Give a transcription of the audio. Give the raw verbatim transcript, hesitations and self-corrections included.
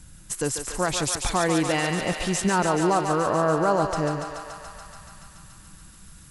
This precious party then, if he's not a lover or a relative.